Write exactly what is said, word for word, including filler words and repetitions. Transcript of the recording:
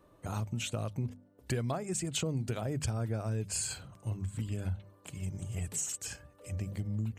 Abend starten. Der Mai ist jetzt schon drei Tage alt und wir gehen jetzt in den gemütlichen